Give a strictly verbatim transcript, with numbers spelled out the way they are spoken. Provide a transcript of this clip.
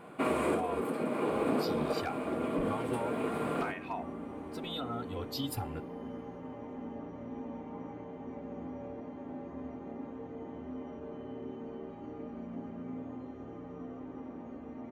要记一下。比方说代号，这边呢有机场的。